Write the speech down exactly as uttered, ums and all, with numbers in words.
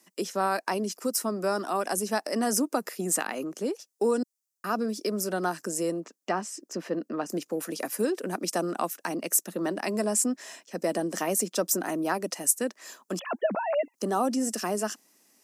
Ich war eigentlich kurz vorm Burnout. Also ich war in einer super Krise eigentlich und habe mich eben so danach gesehnt, das zu finden, was mich beruflich erfüllt und habe mich dann auf ein Experiment eingelassen. Ich habe ja dann dreißig Jobs in einem Jahr getestet und ich habe dabei genau diese drei Sachen